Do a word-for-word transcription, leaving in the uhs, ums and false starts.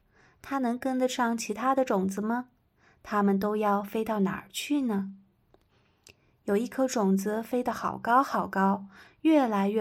它能跟得上其他的种子吗？它们都要飞到哪儿去呢？有一颗种子飞得好高好高，越来越